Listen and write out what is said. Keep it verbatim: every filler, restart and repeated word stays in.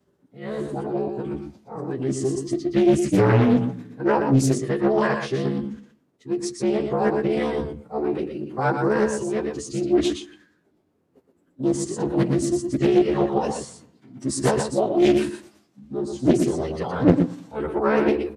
And um, our witnesses to today's hearing about recent federal action to expand broadband. Are we making progress? We have a distinguished list of witnesses today to help us discuss what we've most recently done on a variety of